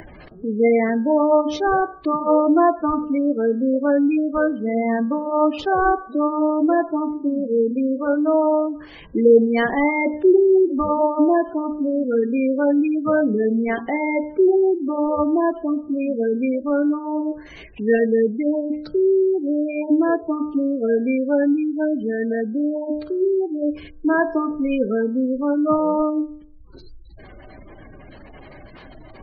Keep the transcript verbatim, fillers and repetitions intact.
J'ai un beau château, ma tante lire, lire, lire. J'ai un beau château, ma tante lire, lire, l'eau. Le mien est plus beau, ma tante lire, lire, lire. Le mien est plus beau, ma tante lire, lire, l'eau. Je le détruirai, ma tante lire, lire, lire. Je le détruirai, ma tante lire, lire, l'eau.